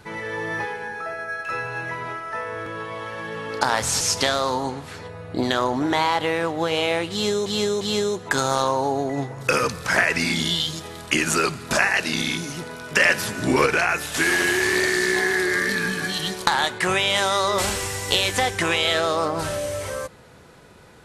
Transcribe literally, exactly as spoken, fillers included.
A stove, no matter where you, you, you go. A patty is a patty, that's what I say. A grill is a grill.